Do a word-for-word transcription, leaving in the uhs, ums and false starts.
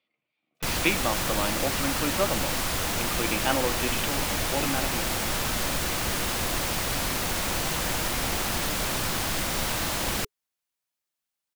The Speedmaster line also includes other models, including analog digital and automatic mode.